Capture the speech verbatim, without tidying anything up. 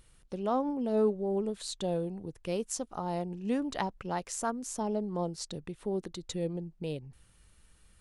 The long, low wall of stone with gates of iron loomed up like some sullen monster before the determined men.